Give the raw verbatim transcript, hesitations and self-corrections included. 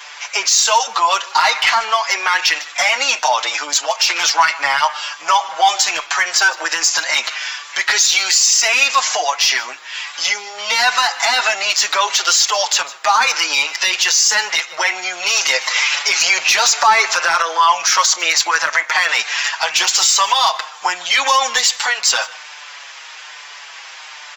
It's so good, I cannot imagine anybody who's watching us right now not wanting a printer with instant ink, because you save a fortune. You never ever need to go to the store to buy the ink. They just send it when you need it. If you just buy it for that alone, trust me, it's worth every penny. And just to sum up, when you own this printer,